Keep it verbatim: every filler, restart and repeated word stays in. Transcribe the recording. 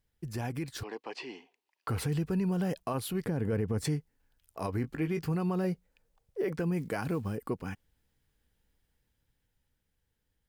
जागिर छोडेपछि कसैले पनि मलाई अस्वीकार गरेपछि अभिप्रेरित हुन मलाई एकदमै गाह्रो भएको पाएँ।